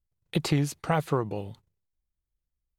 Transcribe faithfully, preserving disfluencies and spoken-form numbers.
It is preferable.